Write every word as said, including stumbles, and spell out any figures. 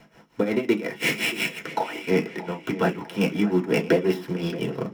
but then they get shh shh shh be quiet you know people are looking at you don't embarrass me you know